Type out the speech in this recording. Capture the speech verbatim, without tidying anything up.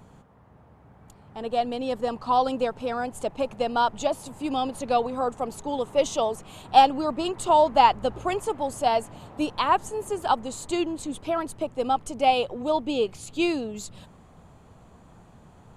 And again, many of them calling their parents to pick them up. Just a few moments ago, we heard from school officials, and we're being told that the principal says the absences of the students whose parents picked them up today will be excused.